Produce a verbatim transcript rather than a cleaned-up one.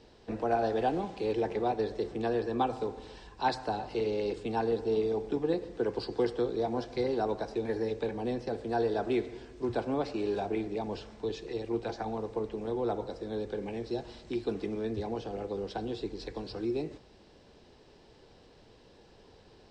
Temporada de verano, que es la que va desde finales de marzo hasta eh, finales de octubre, pero por supuesto, digamos que la vocación es de permanencia. Al final, el abrir rutas nuevas y el abrir, digamos, pues eh, rutas a un aeropuerto nuevo, la vocación es de permanencia y continúen, digamos, a lo largo de los años y que se consoliden.